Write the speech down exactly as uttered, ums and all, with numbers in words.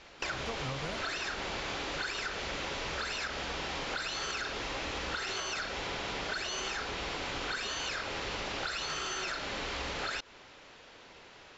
Don't know that.